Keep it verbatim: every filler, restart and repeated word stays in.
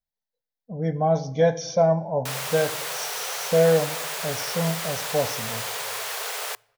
We must get some of that serum as soon as possible.